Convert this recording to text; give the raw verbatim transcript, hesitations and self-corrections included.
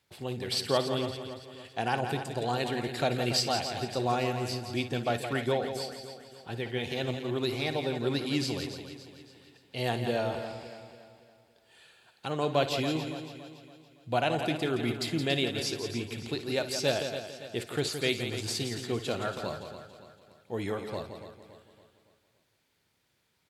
They're struggling, and I don't think that the Lions are going to cut them any slack. I think the Lions beat them by three goals. I think they're going to handle really handle them really easily. And uh, I don't know about you, but I don't think there would be too many of us that would be completely upset if Chris Fagan was the senior coach on our club or your club.